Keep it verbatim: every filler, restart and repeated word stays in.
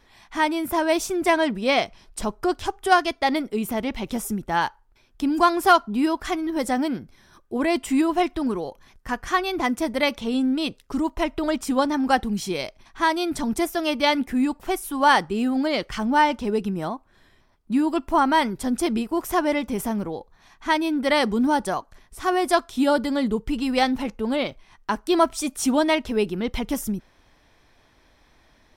한인사회 신장을 위해 적극 협조하겠다는 의사를 밝혔습니다. 김광석 뉴욕 한인회장은 올해 주요 활동으로 각 한인 단체들의 개인 및 그룹 활동을 지원함과 동시에 한인 정체성에 대한 교육 횟수와 내용을 강화할 계획이며 뉴욕을 포함한 전체 미국 사회를 대상으로 한인들의 문화적, 사회적 기여 등을 높이기 위한 활동을 아낌없이 지원할 계획임을 밝혔습니다.